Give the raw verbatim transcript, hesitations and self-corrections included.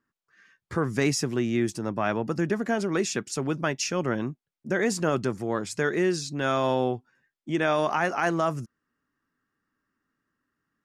pervasively used in the Bible, but they're different kinds of relationships. So with my children, there is no divorce. There is no, you know, I, I love